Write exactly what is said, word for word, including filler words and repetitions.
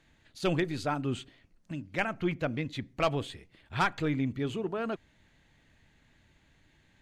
são revisados gratuitamente para você. Hackley Limpeza Urbana.